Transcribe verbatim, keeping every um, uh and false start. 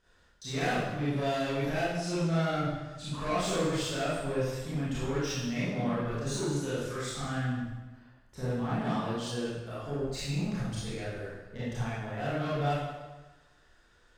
So yeah, we've uh, we've had some uh, some crossover stuff with Human Torch and Namor, but this is the first time, to my knowledge, that a whole team comes together in Timely. I don't know about